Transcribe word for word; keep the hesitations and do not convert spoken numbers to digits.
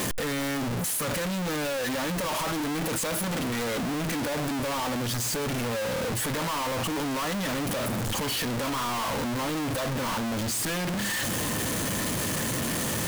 آه فكان يعني انت لو حابب ان انت تسافر ممكن تقدم بقى على ماجستير في جامعة على طول اونلاين، يعني انت تخش الجامعة اونلاين تقدم على الماجستير.